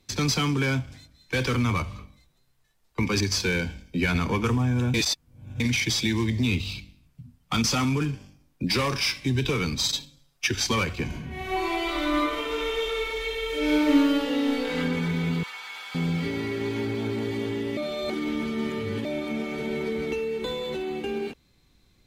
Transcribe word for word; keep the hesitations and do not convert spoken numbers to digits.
ансамбля Петер Новак. Композиция Яна Обермайера и «Семь счастливых дней». Ансамбль Джордж и Бетовенс, Чехословакия.